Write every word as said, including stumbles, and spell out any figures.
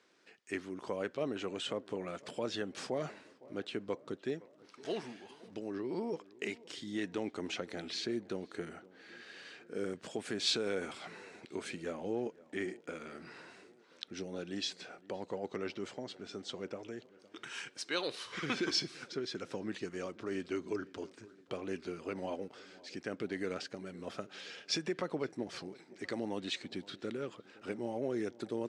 Et vous ne le croirez pas, mais je reçois pour la troisième fois Mathieu Boccoté. Bonjour. Bonjour, et qui est donc, comme chacun le sait, donc euh, euh, professeur au Figaro et euh, journaliste, pas encore au Collège de France, mais ça ne saurait tarder. Espérons. c'est, vous savez, c'est la formule qu'avait employée De Gaulle pour parler de Raymond Aron, ce qui était un peu dégueulasse quand même. Mais enfin, c'était pas complètement faux. Et comme on en discutait tout à l'heure, Raymond Aron est